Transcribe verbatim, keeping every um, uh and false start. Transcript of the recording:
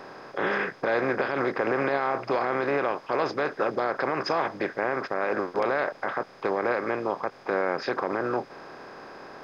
لان دخل بيكلمني يا عبدو عامل ايه، خلاص بقيت بقى كمان صاحبي فاهم، فالولاء اخدت ولاء منه، اخدت ثقه منه.